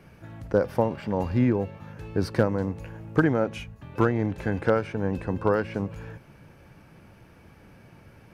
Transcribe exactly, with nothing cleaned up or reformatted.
that functional heel is coming, pretty much bringing concussion and compression